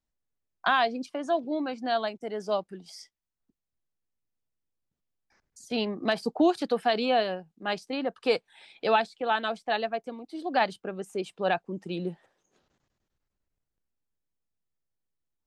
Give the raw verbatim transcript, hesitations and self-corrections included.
Ah, a gente fez algumas, né, lá em Teresópolis. Sim, mas tu curte? Tu faria mais trilha? Porque eu acho que lá na Austrália vai ter muitos lugares para você explorar com trilha.